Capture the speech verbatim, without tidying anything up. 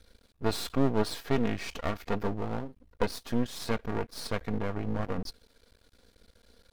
The school was finished after the war as two separate secondary modern schools.